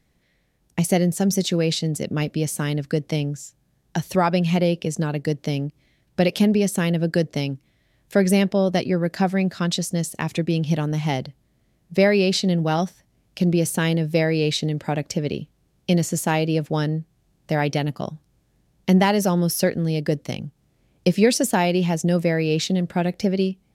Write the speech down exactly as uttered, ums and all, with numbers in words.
I said in some situations it might be a sign of good things. A throbbing headache is not a good thing, but it can be a sign of a good thing. For example, that you're recovering consciousness after being hit on the head. Variation in wealth can be a sign of variation in productivity. In a society of one, they're identical. And that is almost certainly a good thing. If your society has no variation in productivity,